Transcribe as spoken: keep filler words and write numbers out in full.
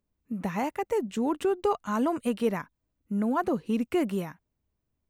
ᱫᱟᱭᱟ ᱠᱟᱛᱮ ᱡᱳᱨ ᱡᱳᱨ ᱫᱚ ᱟᱞᱚᱢ ᱮᱜᱮᱨᱟ ᱾ ᱱᱚᱶᱟ ᱫᱚ ᱦᱤᱨᱠᱟᱹ ᱜᱮᱭᱟ ᱾